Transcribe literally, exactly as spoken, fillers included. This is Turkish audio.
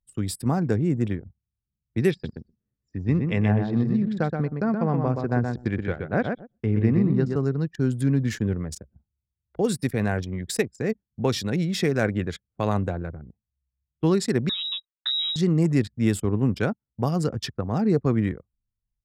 suistimal dahi ediliyor. Bilirsiniz, sizin enerjinizi yükseltmekten falan bahseden spiritüeller, evrenin yasalarını çözdüğünü düşünür mesela. Pozitif enerjin yüksekse başına iyi şeyler gelir falan derler hani. Dolayısıyla bir enerji nedir diye sorulunca bazı açıklamalar yapabiliyor.